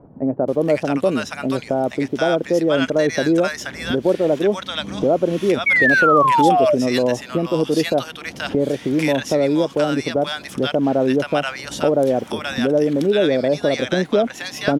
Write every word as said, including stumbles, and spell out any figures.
en esta rotonda, en esta de, San Antonio, de San Antonio, en esta en principal esta arteria de entrada y salida, de salida de Puerto de la Cruz, de la Cruz que va a permitir que, va a permitir que no solo los residentes, no sino, sino los sino cientos, los de cientos de turistas que recibimos cada día puedan disfrutar de esta maravillosa, de esta maravillosa obra de arte. Obra de arte. Doy la bienvenida y agradezco la presencia